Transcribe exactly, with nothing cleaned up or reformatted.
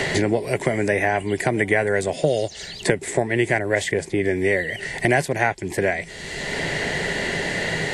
you know, what equipment they have, and we come together as a whole to perform any kind of rescue that's needed in the area. And that's what happened today.